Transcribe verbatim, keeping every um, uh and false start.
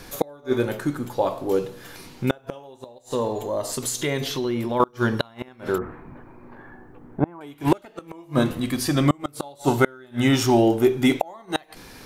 farther than a cuckoo clock would. And that bellow is also uh, substantially larger in diameter. Anyway, you can look at the movement. You can see the movement's also very unusual. The, the arm neck